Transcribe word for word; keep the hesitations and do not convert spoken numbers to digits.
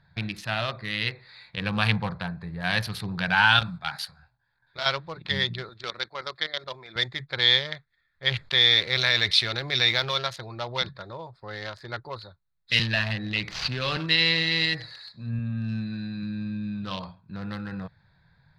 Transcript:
indizado que es lo más importante, ya eso es un gran paso. Claro, porque Y yo, yo recuerdo que en el dos mil veintitrés, este, en las elecciones, Milei ganó en la segunda vuelta, ¿no? Fue así la cosa. en las elecciones, mm, no, no, no, no, no.